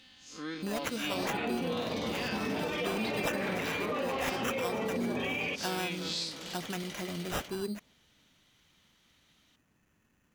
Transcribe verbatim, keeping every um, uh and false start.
Net to how to be wenige Schauplätze auf, dem, ähm, auf meinem Kalender stehen.